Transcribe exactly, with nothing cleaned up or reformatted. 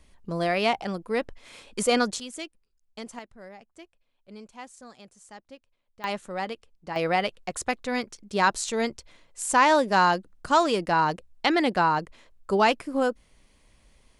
malaria, and La Grippe is analgesic, antipyrectic, an intestinal antiseptic, diaphoretic, diuretic, expectorant, deobstruent, sialagogue, choliagogue, emmenagogue, goicotropic,